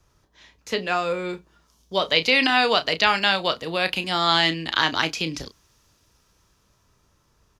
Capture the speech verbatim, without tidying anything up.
to know what they do know, what they don't know, what they're working on. Um, I tend to